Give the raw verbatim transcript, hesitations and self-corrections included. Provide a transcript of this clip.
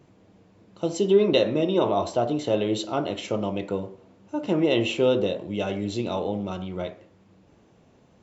considering that many of our starting salaries aren't astronomical how can we ensure that we are using our own money right